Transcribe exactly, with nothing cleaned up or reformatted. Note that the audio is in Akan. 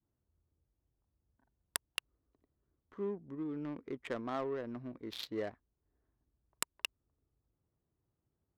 Pool blue no atwa m'awura no ho ahyia.